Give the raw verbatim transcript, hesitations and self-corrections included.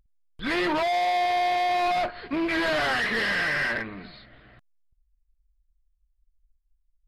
Leroy Jenkins!